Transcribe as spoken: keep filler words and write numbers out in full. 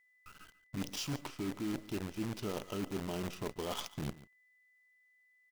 Wie Zugvögel den Winter allgemein verbrachten.